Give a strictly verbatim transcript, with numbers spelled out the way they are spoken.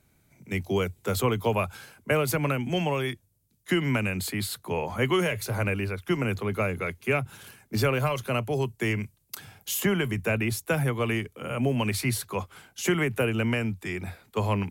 Niin kuin, että se oli kova. Meillä oli semmoinen, mummolla oli kymmenen siskoa, ei kun yhdeksän hänen lisäksi, kymmenen oli kaiken kaikkiaan. Niin se oli hauskana, puhuttiin Sylvitädistä, joka oli äh, mummoni sisko. Sylvitädille mentiin tuohon